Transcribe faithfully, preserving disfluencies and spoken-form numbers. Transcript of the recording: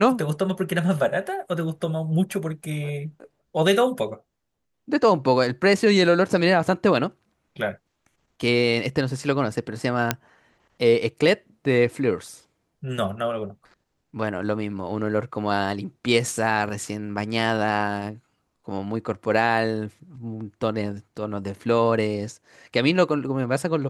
¿Te ¿no? gustó más porque era más barata o te gustó más mucho porque... o de todo un poco? De todo un poco. El precio y el olor también era bastante bueno. Claro. Que este no sé si lo conoces, pero se llama eh, Eclat de Fleurs. No, no lo conozco. Bueno, lo mismo, un olor como a limpieza, recién bañada, como muy corporal, un tono, tonos de flores. Que a mí lo, con- lo que me pasa con los